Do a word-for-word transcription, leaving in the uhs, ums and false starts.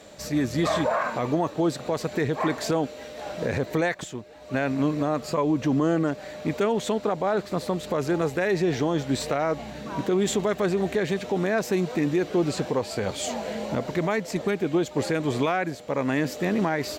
se existe alguma coisa que possa ter reflexão, é, reflexo, né, no, na saúde humana. Então são trabalhos que nós estamos fazendo nas dez regiões do estado. Então isso vai fazer com que a gente comece a entender todo esse processo, né, porque mais de cinquenta e dois por cento dos lares paranaenses têm animais.